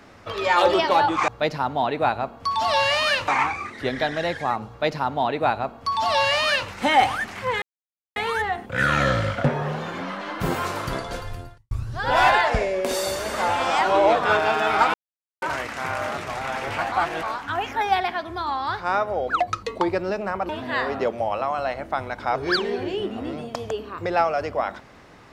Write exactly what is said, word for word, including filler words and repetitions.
เอาหยุดก่อนหยุดไปถามหมอดีกว่าครับเถียงกันไม่ได้ความไปถามหมอดีกว่าครับแฮ่เอาให้เคลียร์เลยค่ะคุณหมอครับผมคุยกันเรื่องน้ำมันเดี๋ยวหมอเล่าอะไรให้ฟังนะครับดีดีดีค่ะไม่เล่าแล้วดีกว่า